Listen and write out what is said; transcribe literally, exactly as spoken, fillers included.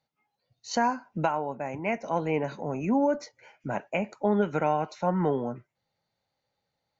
Sa bouwe wy net allinnich oan hjoed, mar ek oan de wrâld fan moarn.